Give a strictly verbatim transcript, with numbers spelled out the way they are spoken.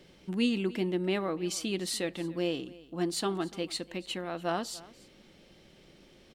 We look in the mirror, we see it a certain way. When someone takes a picture of us,